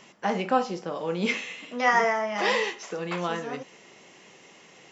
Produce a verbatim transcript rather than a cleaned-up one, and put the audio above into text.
as in cause she's the only she's the only one with